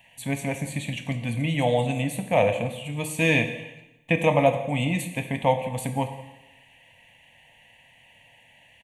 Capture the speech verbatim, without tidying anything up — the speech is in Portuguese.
se você tivesse insistido tipo, em dois mil e onze nisso, cara, a chance de você ter trabalhado com isso, ter feito algo que você gostou